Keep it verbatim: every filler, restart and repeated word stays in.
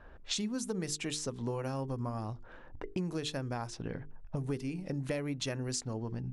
She was the mistress of Lord Albemarle, the English ambassador, a witty and very generous nobleman.